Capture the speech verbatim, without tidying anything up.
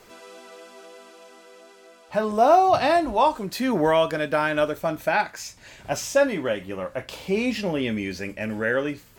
Hello and welcome to We're All Gonna Die and Other Fun Facts, a semi-regular, occasionally amusing, and rarely